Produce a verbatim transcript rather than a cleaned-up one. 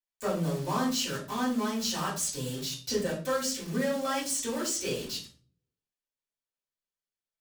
From the launch your online shop stage to the first real-life store stage,